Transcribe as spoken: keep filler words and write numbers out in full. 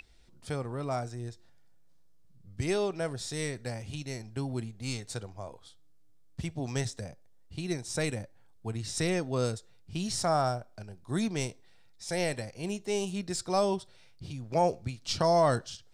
fail to realize is Bill never said that he didn't do what he did to them hoes. People miss that. He didn't say that. What he said was he signed an agreement saying that anything he disclosed, he won't be charged